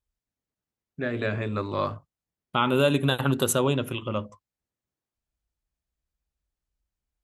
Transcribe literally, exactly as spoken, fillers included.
لا إله إلا الله. معنى ذلك نحن تساوينا في الغلط.